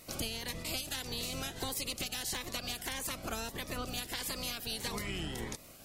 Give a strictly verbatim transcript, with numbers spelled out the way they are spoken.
Rei da Mima, consegui pegar a chave da minha casa própria, pela minha casa, minha vida. Ui.